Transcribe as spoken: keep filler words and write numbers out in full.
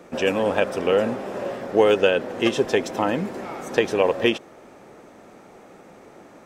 In general, have to learn where that Asia takes time, it takes a lot of patience.